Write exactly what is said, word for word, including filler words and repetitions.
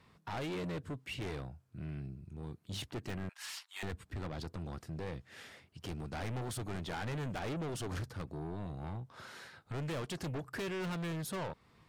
아이엔에프피예요. 음, 뭐 이십 대 때는 이엔에프피가 맞았던 것 같은데 이게 뭐 나이 먹어서 그런지 아내는 나이 먹어서 그렇다고. 어? 그런데 어쨌든 목회를 하면서